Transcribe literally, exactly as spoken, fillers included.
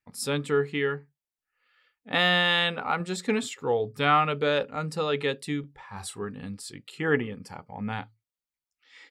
I'll center here. And I'm just going to scroll down a bit until I get to password and security and tap on that.